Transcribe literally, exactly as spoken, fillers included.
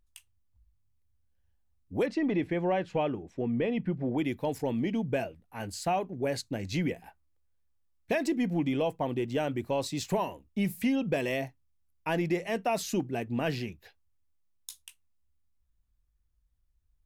Wetin be the favorite swallow for many people wey dey come from middle belt and southwest Nigeria? Plenty people dey love pounded yam because e strong, e fill belle, and e dey enter soup like magic.